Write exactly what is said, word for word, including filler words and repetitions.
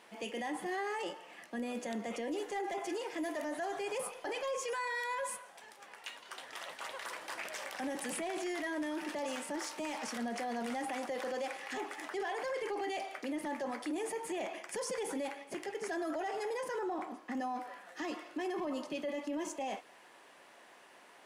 やってください。お姉ちゃんたちお兄ちゃんたちに花束贈呈です。お願いします。小野津清十郎のお二人、そしてお城の長の皆さんにということで、はい、では改めてここで皆さんとも記念撮影、そしてですね、せっかくですあのご来賓の皆様もあの、はい、前の方に来ていただきまして、